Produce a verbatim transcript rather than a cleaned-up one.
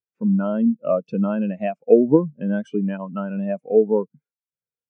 from nine uh, to nine and a half over, and actually now nine and a half over